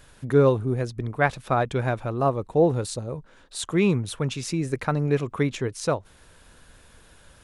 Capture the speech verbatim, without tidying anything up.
Girl, who has been gratified to have her lover call her so, screams when she sees the cunning little creature itself.